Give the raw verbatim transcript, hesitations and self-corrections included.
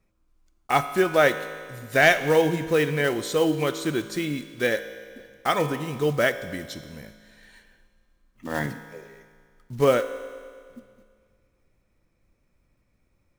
I feel like that role he played in there was so much to the T that I don't think he can go back to being Superman. Right. But